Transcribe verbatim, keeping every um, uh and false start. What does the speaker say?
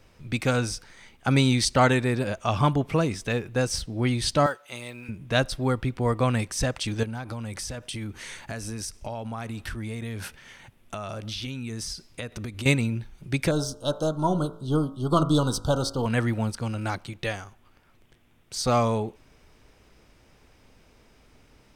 because, I mean, you started at a, a humble place. That That's where you start, and that's where people are going to accept you. They're not going to accept you as this almighty creative uh, genius at the beginning, because at that moment, you're you're going to be on this pedestal, and everyone's going to knock you down. So